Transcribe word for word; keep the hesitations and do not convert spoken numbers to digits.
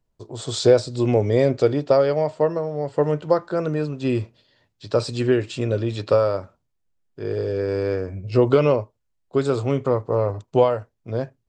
o sucesso do momento ali e tal. É uma forma, uma forma muito bacana mesmo de de estar se divertindo ali, de estar jogando coisas ruins para o ar, né?